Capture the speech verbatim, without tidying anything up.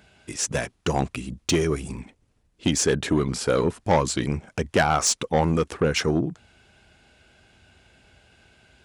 "Is that donkey doing?" he said to himself, pausing, aghast on the threshold.